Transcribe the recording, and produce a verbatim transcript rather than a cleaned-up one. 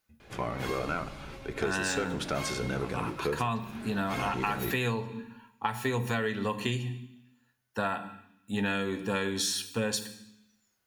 firing about now, because um, the circumstances are never going to be perfect. I can't, you know, I, I feel, I feel very lucky that, you know, those first